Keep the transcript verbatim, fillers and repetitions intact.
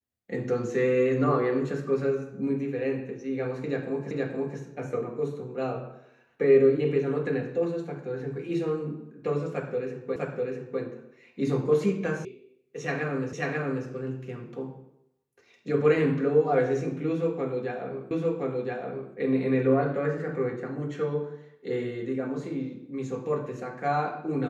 Entonces, no, había muchas cosas muy diferentes y digamos que ya como que ya como que hasta uno acostumbrado, pero y empiezan a tener todos esos factores en cuenta y son todos esos factores en cuenta, factores en cuenta y son cositas que se agarran, se agarran es con el tiempo. Yo, por ejemplo, a veces incluso cuando ya, incluso cuando ya en, en el lo alto a veces se aprovecha mucho, eh, digamos, si mi soporte saca una